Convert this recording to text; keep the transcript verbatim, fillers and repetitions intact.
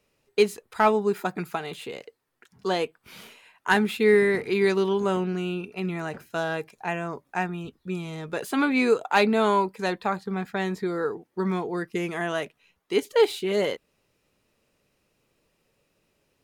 it's probably fucking fun as shit. Like, I'm sure you're a little lonely and you're like, fuck, I don't, I mean, yeah. But some of you, I know, because I've talked to my friends who are remote working, are like, this the shit.